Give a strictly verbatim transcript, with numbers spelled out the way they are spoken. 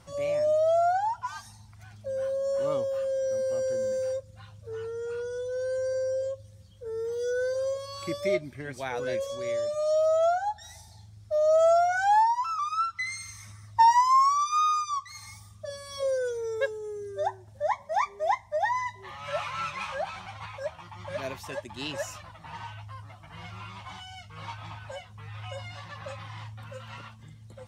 band. Whoa, don't bump into me. Keep feeding, Pierce. Wow, please. That's weird. That upset the geese.